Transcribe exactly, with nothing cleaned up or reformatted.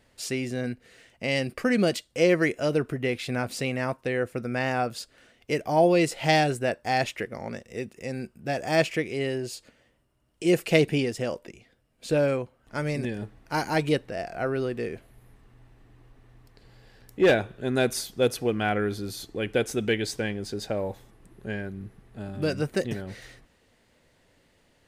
season, and pretty much every other prediction I've seen out there for the Mavs, it always has that asterisk on it. It and that asterisk is if K P is healthy. So, I mean, yeah. I, I get that. I really do. Yeah, and that's that's what matters. Is like that's the biggest thing is his health, and um, but the thing, you know,